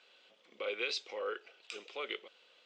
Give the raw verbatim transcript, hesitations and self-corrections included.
by this part and plug it.